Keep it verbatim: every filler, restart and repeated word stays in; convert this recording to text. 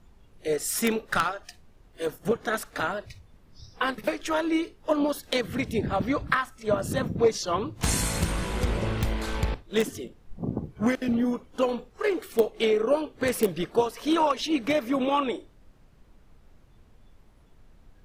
a SIM card, a voter's card, and virtually almost everything. Have you asked yourself questions? Listen, when you don't print for a wrong person because he or she gave you money,